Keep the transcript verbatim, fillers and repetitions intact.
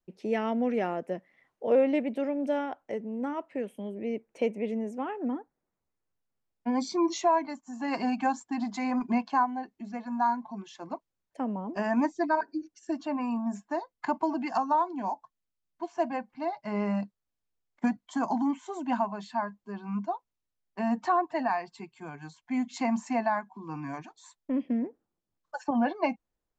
Peki, yağmur yağdı. O öyle bir durumda, eee, ne yapıyorsunuz? Bir tedbiriniz var mı? Eee, şimdi şöyle, size, eee, göstereceğim mekânlar üzerinden konuşalım. Tamam. Eee, mesela ilk seçeneğimizde kapalı bir alan yok. Bu sebeple, eee, kötü, olumsuz bir hava şartlarında, eee, tenteler çekiyoruz, büyük şemsiyeler kullanıyoruz. Hı hı. Masaları net